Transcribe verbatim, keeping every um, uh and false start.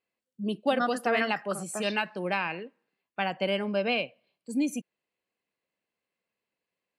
mi cuerpo no estaba en la posición cortar. natural para tener un bebé. Entonces ni siquiera